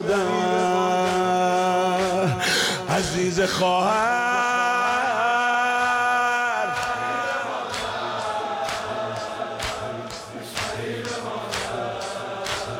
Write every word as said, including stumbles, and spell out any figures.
عزیز خواهر